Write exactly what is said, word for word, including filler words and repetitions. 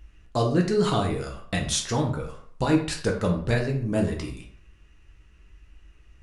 A little higher and stronger piped the compelling melody.